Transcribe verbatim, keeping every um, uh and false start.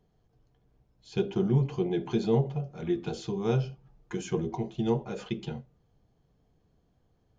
Cette loutre n'est présente, à l'état sauvage, que sur le continent africain.